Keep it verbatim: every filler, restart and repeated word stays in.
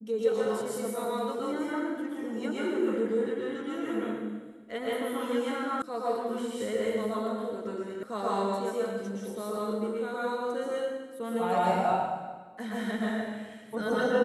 Gece alışık zamanında uyanıyorum, uyuyamıyorum, dönüyorum. En son yatağına kalkıp işte ev falan topladım. Kahvaltı yaptım, çok sağlıklı bir kahvaltı. Sonra... Sonra